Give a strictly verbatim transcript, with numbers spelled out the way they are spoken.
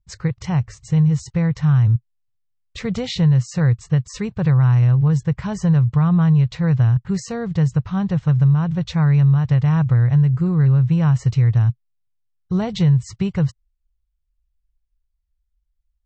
Sanskrit texts in his spare time. Tradition asserts that Sripadaraya was the cousin of Brahmanya Tirtha, who served as the pontiff of the Madhvacharya Mutt at Aber and the guru of Vyasatirtha. Legends speak of